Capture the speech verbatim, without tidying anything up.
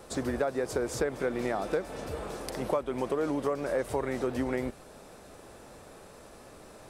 Possibilità di essere sempre allineate, in quanto il motore Lutron è fornito di un